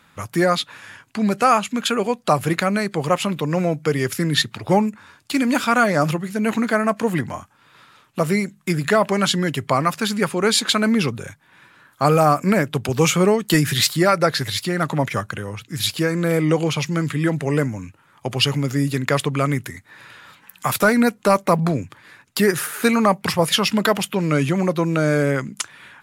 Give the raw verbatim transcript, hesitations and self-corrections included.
Κροατίας, που μετά, ας πούμε, ξέρω εγώ, τα βρήκανε, υπογράψανε τον νόμο περί ευθύνης υπουργών και είναι μια χαρά οι άνθρωποι και δεν έχουν κανένα πρόβλημα. Δηλαδή, ειδικά από ένα σημείο και πάνω, αυτές οι διαφορές εξανεμίζονται. Αλλά ναι, το ποδόσφαιρο και η θρησκεία, εντάξει, η θρησκεία είναι ακόμα πιο ακραίο. Η θρησκεία είναι λόγος, ας πούμε, εμφυλίων πολέμων, όπως έχουμε δει γενικά στον πλανήτη. Αυτά είναι τα ταμπού. Και θέλω να προσπαθήσω, ας πούμε, κάπως τον γιο μου να τον. Ε,